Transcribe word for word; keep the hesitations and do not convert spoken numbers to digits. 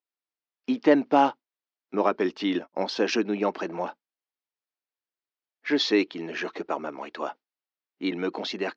« Il t'aime pas », me rappelle-t-il en s'agenouillant près de moi. Je sais qu'il ne jure que par maman et toi. Il me considère